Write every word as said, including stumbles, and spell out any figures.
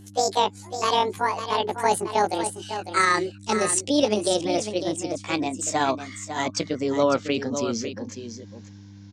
Baker, better, employ, better deploy some filters. Um, and the speed of engagement is frequency dependent, so uh, typically lower frequencies